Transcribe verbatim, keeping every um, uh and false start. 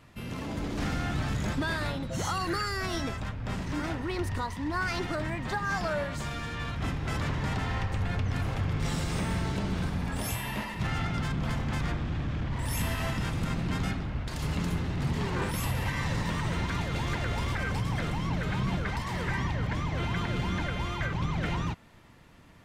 Mine! All mine! My rims cost nine hundred dollars!